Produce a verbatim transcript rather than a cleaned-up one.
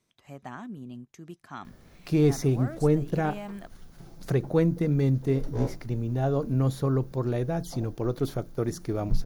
que se encuentra frecuentemente discriminado no solo por la edad, sino por otros factores que vamos